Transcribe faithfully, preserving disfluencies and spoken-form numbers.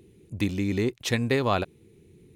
ദില്ലിയിലെ ഝണ്ടേവാല